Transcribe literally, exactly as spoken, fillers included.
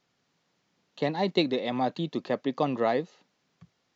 can I take the M R T to Capricorn Drive